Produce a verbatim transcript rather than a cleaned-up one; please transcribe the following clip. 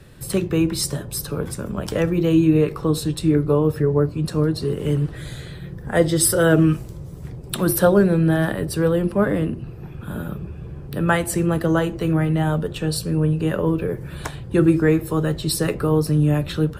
Take baby steps towards them. Like every day you get closer to your goal if you're working towards it. And I just um, was telling them that it's really important. Um, it might seem like a light thing right now, but trust me, when you get older, you'll be grateful that you set goals and you actually put